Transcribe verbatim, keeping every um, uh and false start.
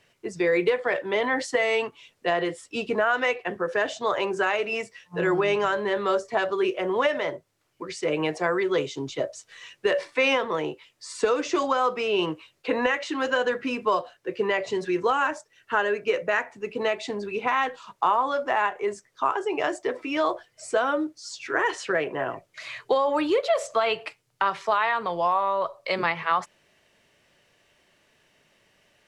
is very different. Men are saying that it's economic and professional anxieties that are weighing on them most heavily, and women, we're saying it's our relationships, that family, social well-being, connection with other people, the connections we've lost, how do we get back to the connections we had? All of that is causing us to feel some stress right now. Well, were you just like a fly on the wall in my house?